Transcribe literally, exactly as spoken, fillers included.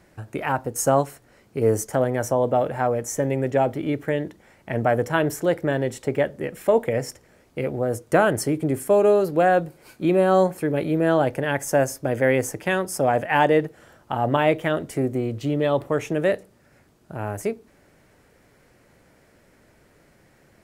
The app itself is telling us all about how it's sending the job to ePrint, and by the time Slick managed to get it focused, it was done. So you can do photos, web, email. Through my email, I can access my various accounts. So I've added uh, my account to the Gmail portion of it. Uh, see?